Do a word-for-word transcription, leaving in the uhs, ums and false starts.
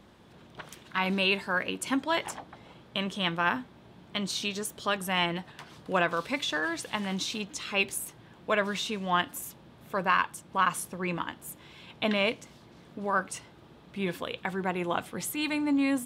I made her a template in Canva, and she just plugs in whatever pictures, and then she types whatever she wants for that last three months. And it worked beautifully. Everybody loved receiving the news